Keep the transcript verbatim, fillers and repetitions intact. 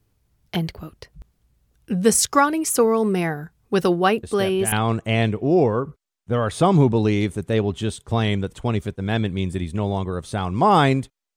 End quote. The scrawny sorrel mare with a white blaze down, and or there are some who believe that they will just claim that the twenty-fifth Amendment means that he's no longer of sound mind,